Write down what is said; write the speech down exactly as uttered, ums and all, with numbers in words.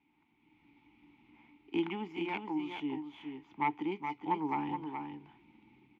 Иллюзия лжи. Смотреть онлайн.